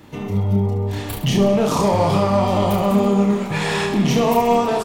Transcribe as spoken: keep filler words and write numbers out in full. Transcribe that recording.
جان خواهر، جان